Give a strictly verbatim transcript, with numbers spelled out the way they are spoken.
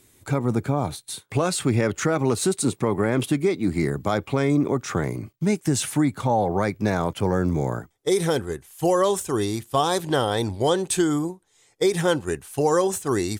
cover the costs. Plus, we have travel assistance programs to get you here by plane or train. Make this free call right now to learn more. eight hundred, four oh three, five nine one two. eight hundred, four oh three,